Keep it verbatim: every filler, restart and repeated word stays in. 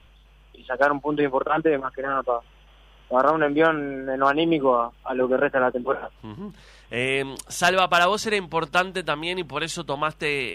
y sacar un punto importante, más que nada para agarrar un envión en lo anímico a, a lo que resta de la temporada. Uh-huh. eh, Salva, para vos era importante también, y por eso tomaste